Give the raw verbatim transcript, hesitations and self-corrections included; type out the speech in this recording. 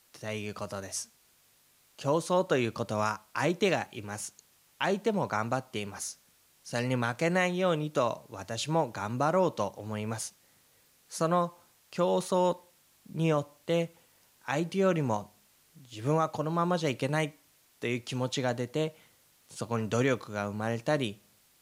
ということです。競争ということは相手がいます。相手も頑張っています。それに負けないようにと私も頑張ろうと思います。その競争によって相手よりも自分はこのままじゃいけないという気持ちが出て、そこに努力が生まれたり、